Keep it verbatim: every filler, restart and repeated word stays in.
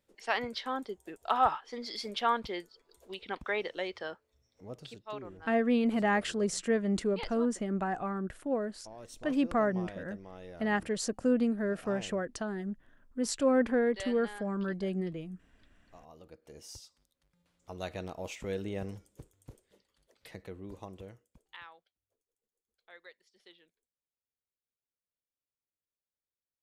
Is that an enchanted boot? Ah, since it's enchanted, we can upgrade it later. What does Keep it do? On that. Irene had actually striven to oppose him by armed force, oh, but he pardoned my, her, my, um, and after secluding her for a short time, restored her to her former dignity. Oh, look at this. I'm like an Australian kangaroo hunter. Ow. I regret this decision.